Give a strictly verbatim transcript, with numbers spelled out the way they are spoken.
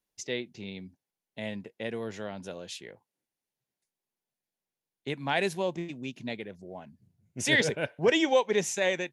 State team and Ed Orgeron's L S U. It might as well be week negative one. Seriously, what do you want me to say that